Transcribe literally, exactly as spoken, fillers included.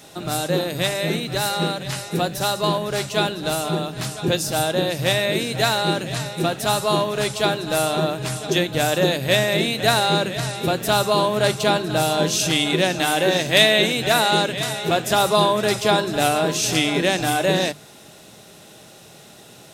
مر حیدر فتبارک الله، پسر حیدر فتبارک الله، جگر حیدر فتبارک الله، شیر نر حیدر فتبارک الله، شیر نر